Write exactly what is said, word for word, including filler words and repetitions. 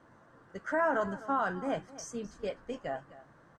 The crowd on the far left seemed to get bigger.